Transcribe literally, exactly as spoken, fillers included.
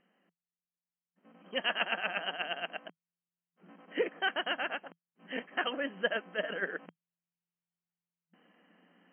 How is that better?